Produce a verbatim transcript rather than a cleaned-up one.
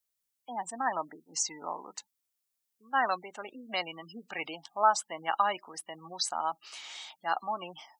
Eihän se nylonbeatin syy ollut. Nylonbeat oli ihmeellinen hybridi lasten ja aikuisten musaa, ja moni